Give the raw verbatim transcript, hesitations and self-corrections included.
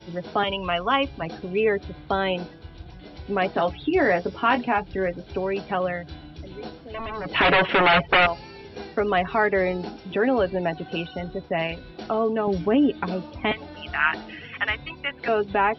refining my life, my career, to find myself here as a podcaster, as a storyteller, and reclaiming the title for myself from my hard-earned journalism education to say, oh no, wait, I can be that. And I think this goes back